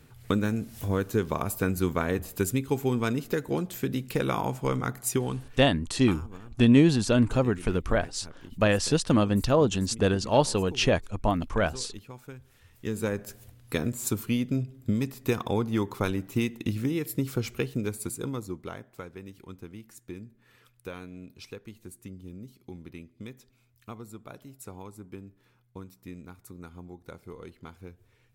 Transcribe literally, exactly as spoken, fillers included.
Und dann heute war es dann soweit. Das Mikrofon war nicht der Grund für die Kelleraufräumaktion. Then, too, the news is uncovered for the press by a system of intelligence that is also a check upon the press. Ich hoffe, ihr seid ganz zufrieden mit der Audioqualität. Ich will jetzt nicht versprechen, dass das immer so bleibt, weil wenn ich unterwegs bin, dann schleppe ich das Ding hier nicht unbedingt mit. Aber sobald ich zu Hause bin und den Nachtzug nach Hamburg da für euch mache,